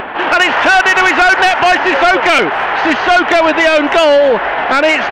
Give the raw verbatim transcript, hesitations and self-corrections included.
And it's turned into his own net by Sissoko. Sissoko with the own goal, and it's